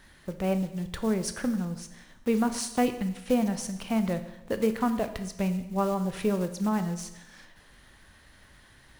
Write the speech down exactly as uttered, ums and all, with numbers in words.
the band of notorious criminals, we must state in fairness and candour that their conduct has been, while on the field as minors,